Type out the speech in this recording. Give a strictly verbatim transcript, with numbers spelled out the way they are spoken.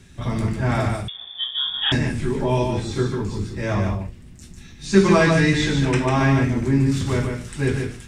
on the path and through all the circles of hell. Civilization will lie on the windswept cliff